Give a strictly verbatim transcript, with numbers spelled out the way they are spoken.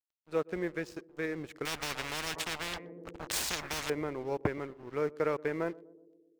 ذاتمی و مشکلات با من چه بی من و با من ولی کرا به من